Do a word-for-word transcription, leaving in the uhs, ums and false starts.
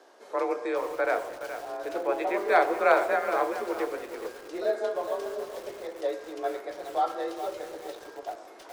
परवर्ती अवस्था आसे तो पॉजिटिव टा आगुतर आसे हम भाबुछु गोटे पॉजिटिव जिला सब बंगल में केते जाई माने केते स्वाद जाई केते टेस्ट रिपोर्ट आसे